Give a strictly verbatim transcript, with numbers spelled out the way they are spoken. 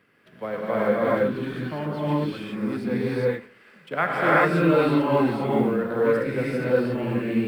by by by music. Jackson doesn't know his own, or at least he doesn't know